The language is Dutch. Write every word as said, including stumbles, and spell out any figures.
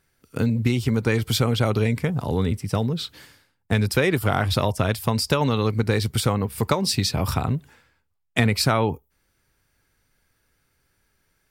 een biertje met deze persoon zou drinken, al dan niet iets anders. En de tweede vraag is altijd van, stel nou dat ik met deze persoon op vakantie zou gaan en ik zou